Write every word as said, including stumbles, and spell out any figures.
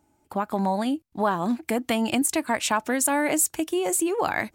Guacamole? Well, good thing Instacart shoppers are as picky as you are.